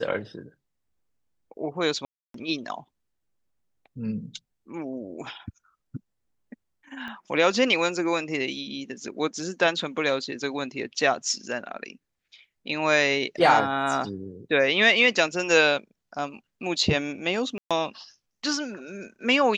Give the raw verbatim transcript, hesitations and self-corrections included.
是二十的。我会有什么反应哦？嗯，我我了解你问这个问题的意义的，我只是单纯不了解这个问题的价值在哪里。因为价值、呃、对，因为因为讲真的，嗯、呃，目前没有什么，就是没有